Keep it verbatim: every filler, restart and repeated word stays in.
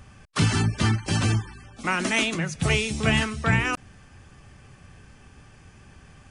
My name is Cleveland Brown.